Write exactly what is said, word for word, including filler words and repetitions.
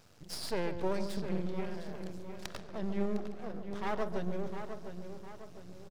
It's uh, going to be a new, a new part of the new.